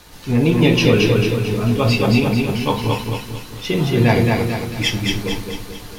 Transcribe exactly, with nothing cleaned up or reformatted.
La niña Chole levantó hacia mí los ojos llenos de lágrimas y suplicó: